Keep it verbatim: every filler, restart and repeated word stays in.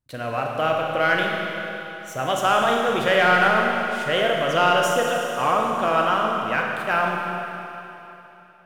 केचन वार्तापत्राणि समसामयिकविषयाणां शेर् बज़ारस्य च आङ्कानां व्याख्यां